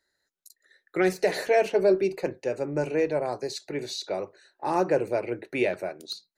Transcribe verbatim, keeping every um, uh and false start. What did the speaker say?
Gwnaeth dechrau'r Rhyfel Byd Cyntaf ymyrryd ar addysg brifysgol a gyrfa rygbi Evans.